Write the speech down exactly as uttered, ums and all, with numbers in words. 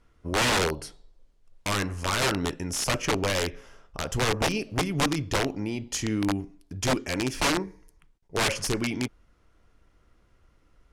world, our environment in such a way uh, to where we, we really don't need to do anything, or I should say we need